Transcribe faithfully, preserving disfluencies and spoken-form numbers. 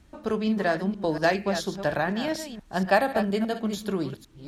provindrà d'un pou d'aigües subterrànies encara pendent de construir.